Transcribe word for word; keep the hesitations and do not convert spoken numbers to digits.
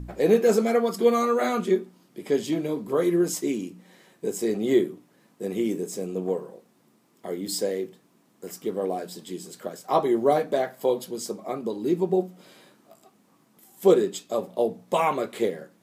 And it doesn't matter what's going on around you, because you know greater is He that's in you than he that's in the world. Are you saved? Let's give our lives to Jesus Christ. I'll be right back, folks, with some unbelievable footage of Obamacare.